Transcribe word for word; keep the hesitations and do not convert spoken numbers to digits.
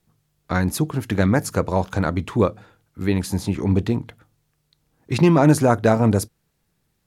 Ein zukünftiger Metzger braucht kein Abitur, wenigstens nicht unbedingt. Ich nehme an, es lag daran, dass